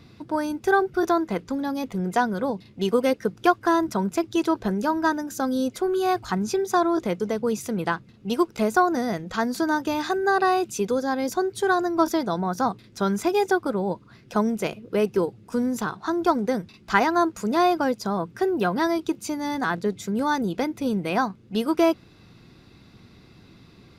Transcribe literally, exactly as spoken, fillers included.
후보인 트럼프 전 대통령의 등장으로 미국의 급격한 정책기조 변경 가능성이 초미의 관심사로 대두되고 있습니다. 미국 대선은 단순하게 한 나라의 지도자를 선출하는 것을 넘어서 전 세계적으로 경제, 외교, 군사, 환경 등 다양한 분야에 걸쳐 큰 영향을 끼치는 아주 중요한 이벤트인데요. 미국의